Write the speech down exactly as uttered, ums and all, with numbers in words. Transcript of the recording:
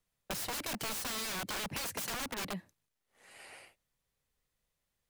Og svækker det så det europæiske samarbejde?